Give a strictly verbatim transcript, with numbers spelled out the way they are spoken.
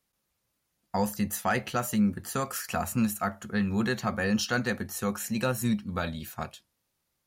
Aus den zweiklassigen Bezirksklassen ist aktuell nur der Tabellenstand der Bezirksliga Süd überliefert.